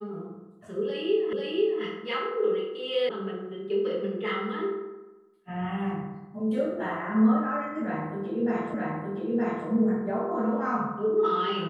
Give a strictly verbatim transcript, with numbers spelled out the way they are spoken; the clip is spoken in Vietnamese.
Ờ, xử lý xử lý hạt giống đồ này kia mà mình mình chuẩn bị mình trồng á. À, hôm trước bà mới nói đến cái đoạn tôi chỉ bà đoạn tôi chỉ bà chỗ mua hạt giống rồi đúng không? Đúng rồi.